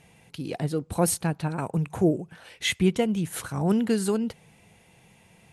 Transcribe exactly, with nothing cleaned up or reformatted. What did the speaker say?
die, also Prostata und Co. Spielt denn die Frauengesundheit